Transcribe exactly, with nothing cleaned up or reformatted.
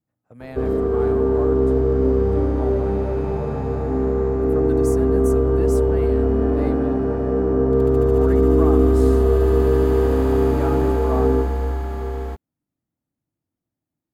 a man after my own heart. From the descendants of this man, David, according to promise, God has brought